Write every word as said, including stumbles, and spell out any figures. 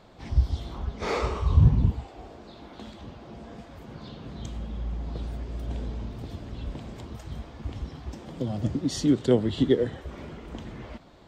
Hold on, let me see what's over here.